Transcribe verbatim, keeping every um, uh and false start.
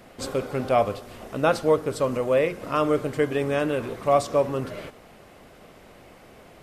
footprint of it. And that's work that's underway, and we're contributing then across government